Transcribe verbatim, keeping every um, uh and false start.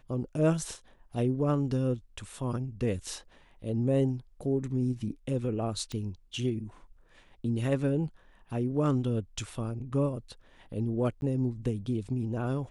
On earth I wandered to find death, and men called me the everlasting Jew. In heaven I wandered to find God, and what name would they give me now?